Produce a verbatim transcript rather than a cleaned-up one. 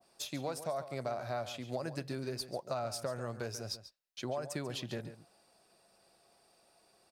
she was talking about how she wanted to do this, uh, start her own business. She wanted to and she didn't.